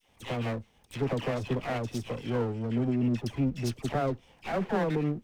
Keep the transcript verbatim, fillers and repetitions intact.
kind of get across to the artist that, yo, you really need to keep this, because I saw him in